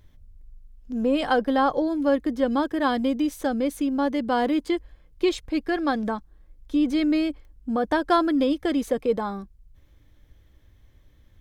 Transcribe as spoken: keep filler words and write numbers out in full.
में अगला होमवर्क जमा कराने दी समें सीमा दे बारे च किश फिकरमंद आं की जे में मता कम्म नेईं करी सके दा आं।